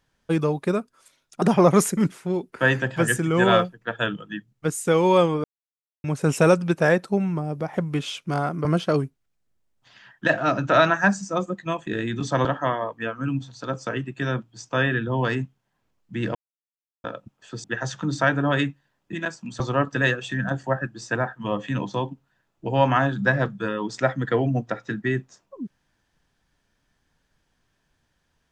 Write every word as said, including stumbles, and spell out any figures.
بيضة وكده، قاعدة على راسي من فوق. فايتك حاجات بس اللي كتير على هو فكرة حلوة دي. بس هو المسلسلات بتاعتهم ما بحبش، ما بماش قوي. لا انت، انا حاسس قصدك ان هو في يدوس على راحة، بيعملوا مسلسلات صعيدي كده بستايل اللي هو ايه، بي في- بيحسسك ان الصعيد اللي هو ايه، في ناس مستظرار تلاقي عشرين ألف واحد بالسلاح واقفين قصاده، وهو معاه ذهب وسلاح مكومهم تحت البيت.